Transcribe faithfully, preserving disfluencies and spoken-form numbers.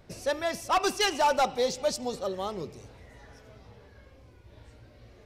इसमें सबसे ज्यादा पेशपेश मुसलमान होते हैं।